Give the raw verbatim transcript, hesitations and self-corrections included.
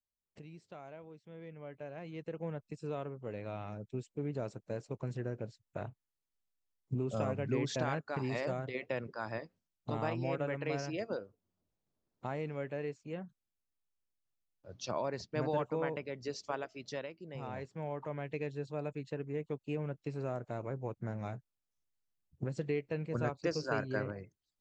Three star है वो, इसमें भी इन्वर्टर है। ये तेरे को उनतीस हजार रुपये पड़ेगा। तू इस पे भी जा सकता है, इसको कंसिडर कर सकता है। ब्लू स्टार का ब्लू डेट टेन है, स्टार का थ्री है, स्टार। डे टेन का है। तो हाँ, भाई ये मॉडल इन्वर्टर नंबर है। एसी है वो? हाँ, ये इन्वर्टर एसी है। अच्छा, और इसमें मैं वो तेरे को, ऑटोमेटिक एडजस्ट वाला फीचर है कि नहीं हाँ है? इसमें ऑटोमेटिक एडजस्ट वाला फीचर भी है, क्योंकि ये उनतीस हजार का है भाई, बहुत महंगा है। वैसे डेट टेन के हिसाब से उनतीस तो हजार सही का है है। भाई?